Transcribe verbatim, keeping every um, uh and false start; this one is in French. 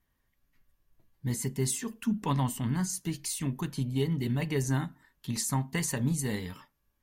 Mais c'était surtout pendant son inspection quotidienne des magasins qu'il sentait sa misère.